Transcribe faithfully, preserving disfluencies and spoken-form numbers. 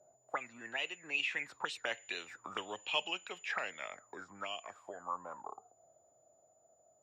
From the United Nations perspective, the Republic of China is not a former member.